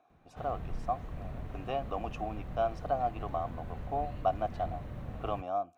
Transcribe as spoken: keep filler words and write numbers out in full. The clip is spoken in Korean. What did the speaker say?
사랑했겠어? 근데 너무 좋으니까 사랑하기로 마음먹었고 만났잖아. 그러면